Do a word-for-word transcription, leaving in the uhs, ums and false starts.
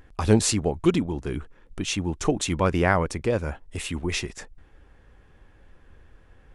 I don't see what good it will do, but she will talk to you by the hour together, if you wish it.